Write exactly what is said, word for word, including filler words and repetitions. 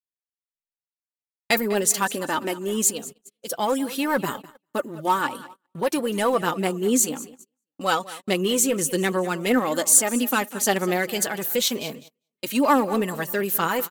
Everyone is talking about magnesium. It's all you hear about. But why? What do we know about magnesium? Well, magnesium is the number one mineral that seventy-five percent of Americans are deficient in. If you are a woman over thirty-five,